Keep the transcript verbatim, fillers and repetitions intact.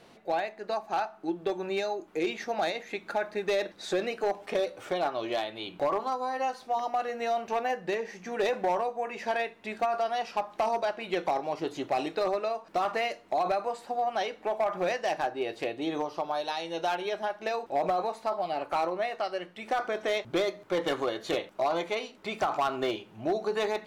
কয়েক দফা উদ্যোগ নিয়েও এই সময়ে শিক্ষার্থীদের শ্রেণীকক্ষে ফেরানো যায়নি। করোনা ভাইরাস মহামারী নিয়ন্ত্রণে দেশ জুড়ে বড় পরিসরে টিকাদানের সপ্তাহব্যাপী যে কর্মসূচি পালিত হলো তাতে অব্যবস্থাপনাই প্রকট হয়ে দেখা দিয়েছে। দীর্ঘ সময় লাইনে দাঁড়িয়ে থাকলেও অব্যবস্থাপনার কারণে তাদের টিকা পেতে বেগ পেতে হয়েছে। অনেকেই টিকা পাননি। মুখ দেখে